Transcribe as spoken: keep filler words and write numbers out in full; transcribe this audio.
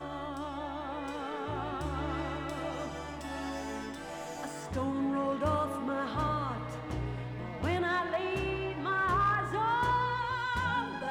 A stone rolled off my heart when I lay